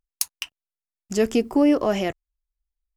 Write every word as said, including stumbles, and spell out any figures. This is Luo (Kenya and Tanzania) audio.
Jo Kikuyu ohero